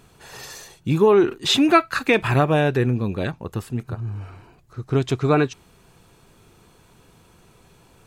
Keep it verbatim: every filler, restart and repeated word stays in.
이걸 심각하게 바라봐야 되는 건가요? 어떻습니까? 음, 그, 그렇죠. 그간의